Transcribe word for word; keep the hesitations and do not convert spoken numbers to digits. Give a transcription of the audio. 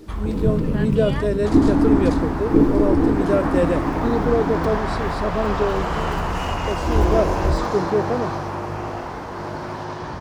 Milyon, milyar T L'lik yatırım yapıldı. on altı milyar T L. Hani burada tabii Sapanca, eski var, sıkıntı yok ama